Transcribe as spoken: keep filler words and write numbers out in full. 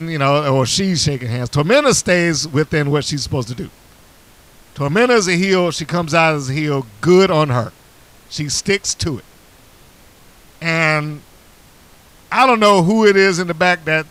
you know, or she's shaking hands. Tormenta stays within what she's supposed to do. Tormenta is a heel. She comes out as a heel. Good on her. She sticks to it. And I don't know who it is in the back that